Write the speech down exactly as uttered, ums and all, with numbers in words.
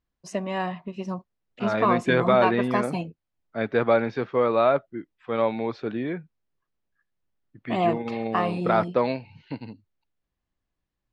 Essa é a minha refeição Aí principal, no assim, não dá pra ficar intervalinho, sem. a intervalinho você foi lá, pe- foi no almoço ali e pediu É, um aí, pratão.